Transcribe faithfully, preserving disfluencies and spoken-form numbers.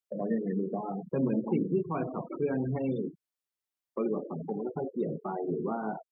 แต่ว่ายังไงดูบ้างแต่เหมือนสิ่งที่คอยขับเคลื่อนให้บริบทสังคมไม่ค่อยเปลี่ยนไปหรือว่า